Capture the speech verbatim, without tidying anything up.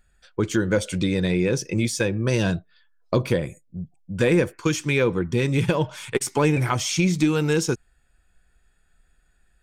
what your investor D N A is, and you say, man, okay, they have pushed me over. Danielle explaining how she's doing this.